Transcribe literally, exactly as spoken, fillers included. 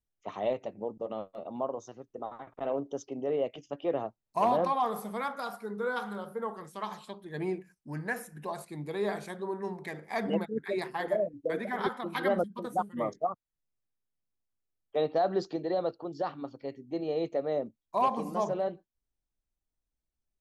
في حياتك برضه. انا مره سافرت معاك انا وانت اسكندريه، اكيد فاكرها. اه تمام. طبعا السفريه بتاع اسكندريه احنا لفينا، وكان صراحه الشط جميل، والناس بتوع اسكندريه اشهد منهم كان اجمل من اي حاجه، فدي كان اكتر حاجه اسكندريه من ما صفات تكون زحمه، السفريه. صح؟ كانت قبل اسكندريه ما تكون زحمه، فكانت الدنيا ايه، تمام. اه لكن بالظبط. مثلا